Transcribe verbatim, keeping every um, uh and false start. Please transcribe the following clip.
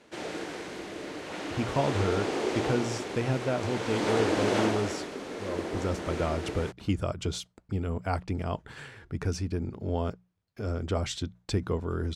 he called her because they had that whole date where Buddy was, well, possessed by Dodge, but he thought just, you know, acting out because he didn't want uh, Josh to take over his